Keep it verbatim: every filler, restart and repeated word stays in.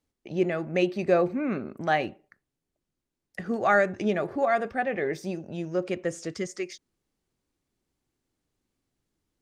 you know, make you go, "Hmm, like, who are you know, who are the predators?" You you look at the statistics